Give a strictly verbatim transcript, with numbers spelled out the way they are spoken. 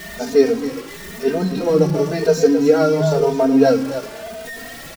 Tercero, el último de los profetas enviados a la humanidad.